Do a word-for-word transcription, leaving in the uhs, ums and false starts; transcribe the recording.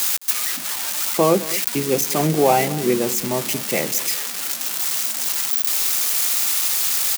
Foch is a strong wine with a smoky taste.